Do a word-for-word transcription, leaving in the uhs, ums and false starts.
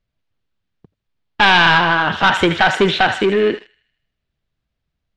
Ah, fácil, fácil, fácil.